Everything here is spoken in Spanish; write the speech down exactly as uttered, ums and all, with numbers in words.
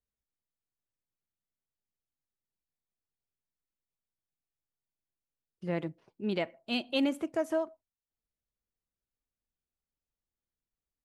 Claro. Mira, e- en este caso,